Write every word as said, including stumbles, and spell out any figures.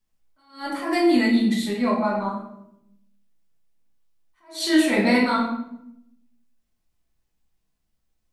嗯，它跟你的饮食有关吗？它是水杯吗？